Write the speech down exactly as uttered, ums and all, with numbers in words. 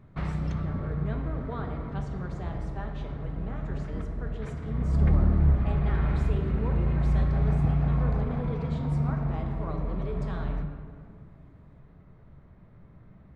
Sleep Number, number one in customer satisfaction with mattresses purchased in-store. And now save forty percent on the Sleep Number limited edition smart bed for a limited time.